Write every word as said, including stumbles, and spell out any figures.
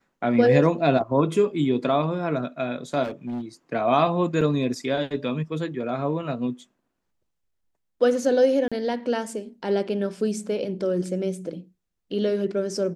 A mí me Pues dijeron a las ocho y yo trabajo a las, a- o sea, mis trabajos de la universidad y todas mis cosas yo las hago en la noche. Pues eso lo dijeron en la clase a la que no fuiste en todo el semestre. Y lo dijo el profesor